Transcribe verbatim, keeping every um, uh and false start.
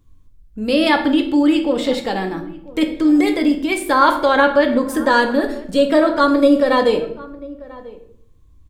में अपनी पूरी कोशश करा ना, ते तुं'दे तरीके साफ तौरा पर नुक्सदार न जेकर ओह् कम्म नेईं करा दे।